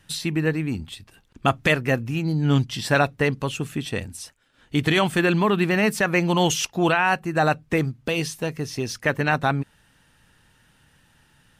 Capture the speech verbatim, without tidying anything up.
possibile rivincita. Ma per Gardini non ci sarà tempo a sufficienza. I trionfi del Moro di Venezia vengono oscurati dalla tempesta che si è scatenata a